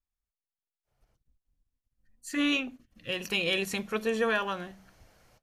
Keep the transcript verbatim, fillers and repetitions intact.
Sim, ele tem, ele sempre protegeu ela, né?